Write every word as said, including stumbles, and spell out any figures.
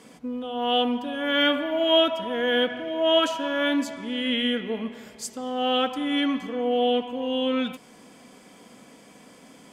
Nam devote potens illum statim procul